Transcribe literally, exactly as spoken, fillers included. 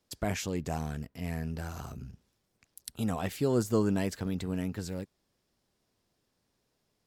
especially Don. And, um, you know, I feel as though the night's coming to an end because they're like,